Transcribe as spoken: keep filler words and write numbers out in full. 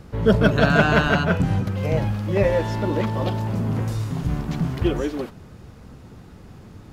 Uh, yeah, yeah, it's got a length on it. Get it reasonably.